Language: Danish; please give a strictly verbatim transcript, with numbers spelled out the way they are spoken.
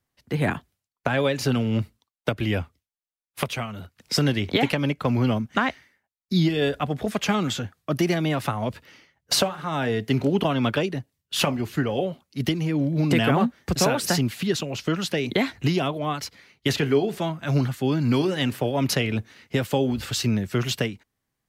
det her. Der er jo altid nogen, der bliver fortørnet. Sådan er det. Ja. Det kan man ikke komme udenom. Nej. I, øh, apropos fortørnelse, og det der med at farve op, så har øh, den gode dronning Margrethe, som jo fylder år i den her uge, hun nærmer sig sin firs-års fødselsdag, ja. Lige akkurat. Jeg skal love for, at hun har fået noget af en foromtale her forud for sin øh, fødselsdag.